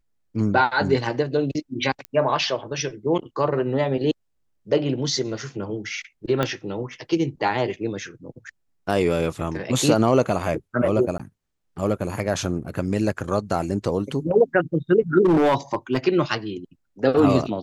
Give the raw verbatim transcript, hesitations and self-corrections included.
مم. بعد مم. الهداف الدوري الانجليزي مش عارف جاب عشرة او حداشر جون، قرر انه يعمل ايه؟ باقي الموسم ما شفناهوش. ليه ما شفناهوش؟ اكيد انت عارف ليه ما شفناهوش. ايوه ايوه فاهمك. بص اكيد. انا هقول لك على حاجه هقول لك على حاجه هقول لك على حاجه عشان اكمل لك الرد على اللي انت قلته. هو كان تصريح غير موفق لكنه حقيقي، ده وجهة اه نظر.